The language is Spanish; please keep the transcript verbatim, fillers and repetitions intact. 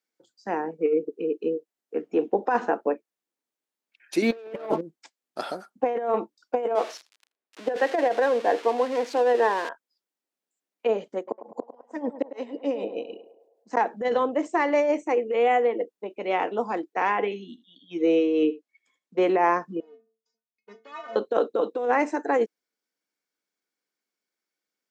O sea, eh, eh, eh, el tiempo pasa, pues. Sí. Pero, Ajá. pero, pero yo te quería preguntar cómo es eso de la, este, cómo, cómo hacen ustedes, eh, o sea, ¿de dónde sale esa idea de, de crear los altares y, y de, de la, de todo, to, to, toda esa tradición?